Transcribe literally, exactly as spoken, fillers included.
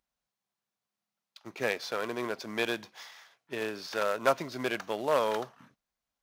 Okay, so anything that's emitted is, uh, nothing's emitted below